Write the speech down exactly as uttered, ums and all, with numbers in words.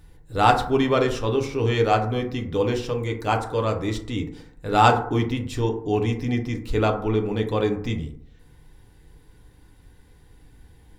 রাজ পরিবারের সদস্য হয়ে রাজনৈতিক দলের সঙ্গে কাজ করা দেশটির রাজ ঐতিহ্য ও রীতিনীতির খেলাপ বলে মনে করেন তিনি।